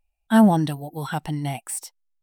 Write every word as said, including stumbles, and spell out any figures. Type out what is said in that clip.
I wonder what will happen next.